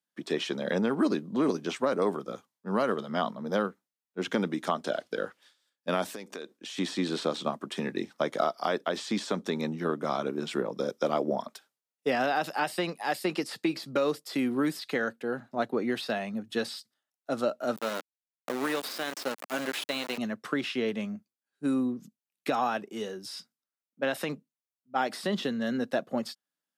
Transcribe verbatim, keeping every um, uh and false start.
Butation there, and they're really, literally just right over the, right over the mountain. I mean, there, there's going to be contact there, and I think that she sees this as an opportunity. Like I, I, I see something in your God of Israel that that I want. Yeah, I, I think I think it speaks both to Ruth's character, like what you're saying, of just of a of a, a real sense of understanding and appreciating who God is. But I think by extension, then that that points